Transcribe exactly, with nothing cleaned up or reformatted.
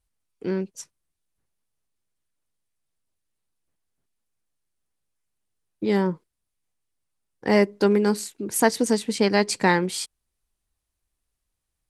Evet. Ya. Evet, Domino's saçma saçma şeyler çıkarmış.